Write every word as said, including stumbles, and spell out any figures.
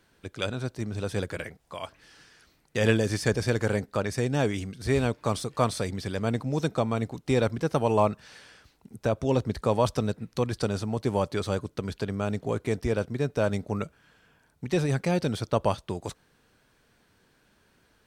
Eli kyllä aina syötti ihmisellä selkärenkkaa. Ja edelleen siis se, että selkärenkkaa, niin se ei näy, se ei näy kanssa, kanssa ihmiselle. Mä en niin kuin, muutenkaan mä en niin kuin tiedä, mitä tavallaan tämä puolet, mitkä on vastanneet todistaneensa motivaatiosaikuttamista, niin mä en niin kuin oikein tiedä, että miten, tämä niin kuin, miten se ihan käytännössä tapahtuu, koska